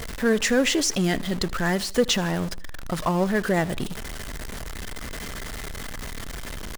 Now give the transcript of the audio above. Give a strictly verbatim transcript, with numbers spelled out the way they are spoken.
Her atrocious aunt had deprived the child of all her gravity.